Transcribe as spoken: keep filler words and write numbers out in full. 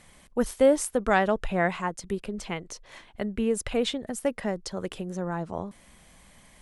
With this, the bridal pair had to be content, and be as patient as they could till the king's arrival.